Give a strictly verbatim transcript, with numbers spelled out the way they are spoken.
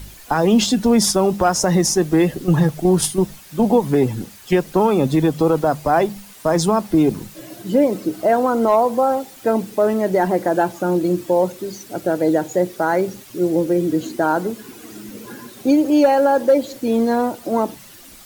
a instituição passa a receber um recurso do governo. Tia Tonha, diretora da P A I, faz um apelo. Gente, é uma nova campanha de arrecadação de impostos através da Cefaz, do governo do estado, e, e ela destina uma